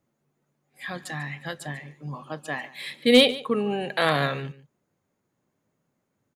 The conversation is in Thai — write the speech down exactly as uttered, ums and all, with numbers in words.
เข้าใจ ๆ คุณหมวกเข้าใจ ทีนี้คุณ อ่า